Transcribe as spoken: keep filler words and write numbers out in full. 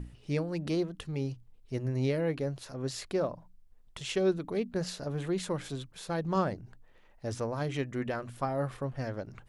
He only gave it to me in the arrogance of his skill, to show the greatness of his resources beside mine, as Elijah drew down fire from heaven.